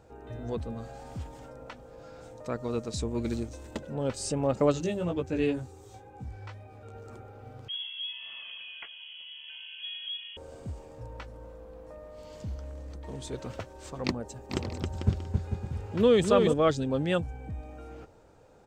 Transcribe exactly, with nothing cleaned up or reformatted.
Вот она. Так вот это все выглядит. Ну, это система охлаждения на батарее. В таком все это формате. Ну и ну самый и... важный момент.